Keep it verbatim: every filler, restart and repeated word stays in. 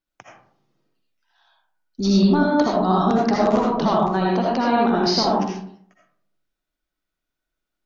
姨媽同我去九龍塘麗德街買餸